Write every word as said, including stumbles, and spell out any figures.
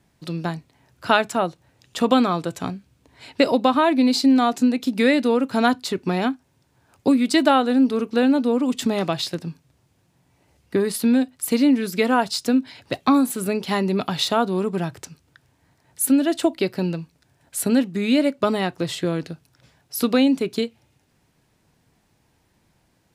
oldum ben. Kartal, çoban aldatan ve o bahar güneşinin altındaki göğe doğru kanat çırpmaya, o yüce dağların doruklarına doğru uçmaya başladım. Göğsümü serin rüzgara açtım ve ansızın kendimi aşağı doğru bıraktım. Sınıra çok yakındım. Sınır büyüyerek bana yaklaşıyordu. Subayın teki